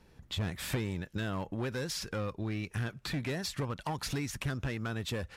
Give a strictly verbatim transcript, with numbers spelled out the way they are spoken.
Jack Feen now with us. Uh, we have two guests. Robert Oxley is the campaign manager